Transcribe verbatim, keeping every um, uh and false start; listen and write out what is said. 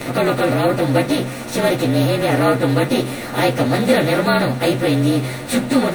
ఒకనొకరు రావటం బట్టి చివరికి నెహెమ్యా రావటం బట్టి ఆ యొక్క మందిర నిర్మాణం అయిపోయింది. చుట్టూ